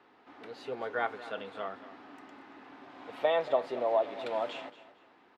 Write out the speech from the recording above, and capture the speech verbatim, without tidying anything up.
Let's see what my graphics settings are. The fans don't seem to like it too much.